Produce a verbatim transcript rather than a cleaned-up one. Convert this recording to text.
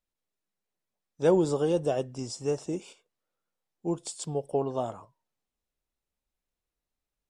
D awezɣi ad d-tɛeddiḍ sdat-k, ur tt-tettmuqquleḍ ara.